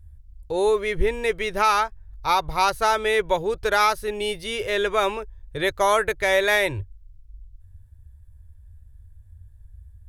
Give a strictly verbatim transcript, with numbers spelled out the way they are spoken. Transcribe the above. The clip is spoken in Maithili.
ओ विभिन्न विधा आ भाषामे बहुत रास निजी एल्बम रेकॉर्ड कयलनि।